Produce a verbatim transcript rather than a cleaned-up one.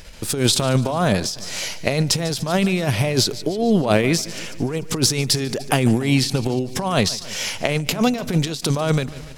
first home buyers. And Tasmania has always represented a reasonable price. And coming up in just a moment,